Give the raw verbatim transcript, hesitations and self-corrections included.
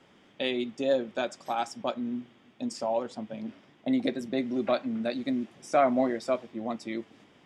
a div that's class button install or something, and you get this big blue button that you can style more yourself if you want to.